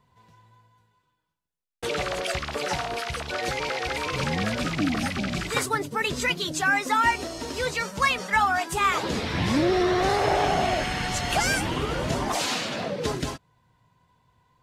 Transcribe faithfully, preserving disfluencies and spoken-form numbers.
This one's pretty tricky, Charizard. Use your flamethrower attack.